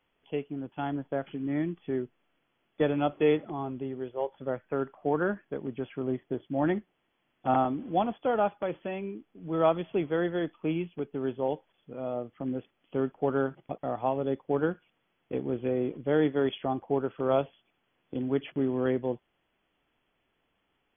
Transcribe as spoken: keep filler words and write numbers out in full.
taking the time this afternoon to get an update on the results of our third quarter that we just released this morning. Um, want to start off by saying we're obviously very, very pleased with the results uh, from this third quarter, our holiday quarter. It was a very, very strong quarter for us in which we were able